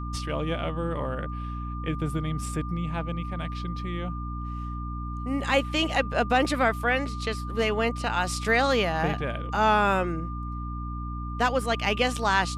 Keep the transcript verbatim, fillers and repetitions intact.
Australia ever, or is, does the name Sydney have any connection to you? I think a, a bunch of our friends just, they went to Australia. They did. Um, that was like, I guess last